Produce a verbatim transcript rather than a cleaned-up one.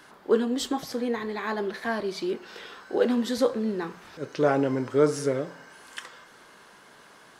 وإنهم مش مفصولين عن العالم الخارجي وإنهم جزء منا. طلعنا من غزة